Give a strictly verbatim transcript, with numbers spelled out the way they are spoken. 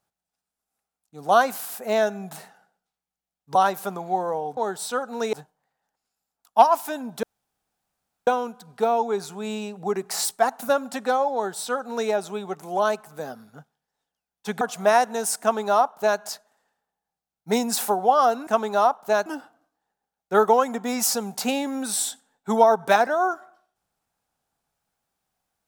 Your life and life in the world, or certainly often don't go as we would expect them to go, or certainly as we would like them to go. March Madness coming up, that means for one, coming up, that there are going to be some teams who are better